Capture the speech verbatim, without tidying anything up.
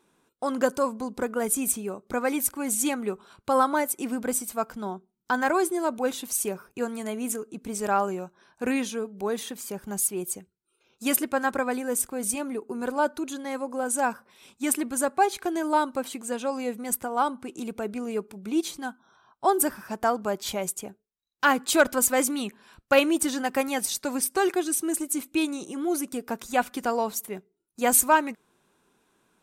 Он готов был проглотить ее, провалить сквозь землю, поломать и выбросить в окно. Она рознила больше всех, и он ненавидел и презирал ее, рыжую, больше всех на свете. Если бы она провалилась сквозь землю, умерла тут же на его глазах, если бы запачканный ламповщик зажег ее вместо лампы или побил ее публично, он захохотал бы от счастья. «А, черт вас возьми! Поймите же, наконец, что вы столько же смыслите в пении и музыке, как я в китоловстве! Я с вами...»